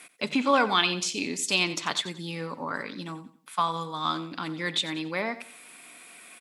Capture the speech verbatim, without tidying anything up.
If people are wanting to stay in touch with you or, you know, follow along on your journey, where